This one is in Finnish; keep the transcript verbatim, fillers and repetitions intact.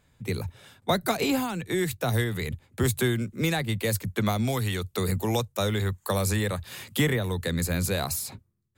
Vaikka ihan yhtä hyvin pystyin minäkin keskittymään muihin juttuihin kuin Lotta Yli-Hykkalan Siira kirjan lukemisen seassa.